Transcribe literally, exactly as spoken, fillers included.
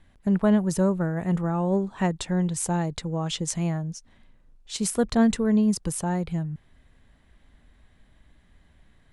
and when it was over and Raoul had turned aside to wash his hands, she slipped onto her knees beside him.